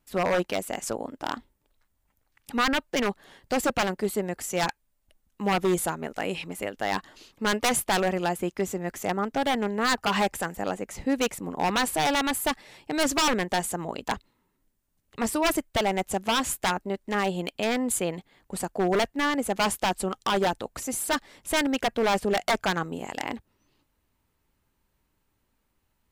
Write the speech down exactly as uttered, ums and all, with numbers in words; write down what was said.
sua oikeaan suuntaan. Mä oon oppinut tosi paljon kysymyksiä mua viisaammilta ihmisiltä ja mä oon testaillut erilaisia kysymyksiä. Mä oon todennut nämä kahdeksan sellaisiksi hyviksi mun omassa elämässä ja myös valmentaessa muita. Mä suosittelen, että sä vastaat nyt näihin ensin, kun sä kuulet nää, niin sä vastaat sun ajatuksissa sen, mikä tulee sulle ekana mieleen.